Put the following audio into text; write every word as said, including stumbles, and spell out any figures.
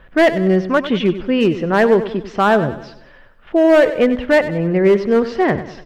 Threaten as much as you please, and I will keep silence, for in threatening there is no sense.